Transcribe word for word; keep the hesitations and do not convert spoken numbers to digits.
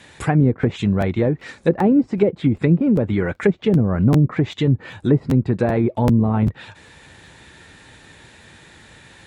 Premier Christian Radio that aims to get you thinking, whether you're a Christian or a non-Christian, listening today online.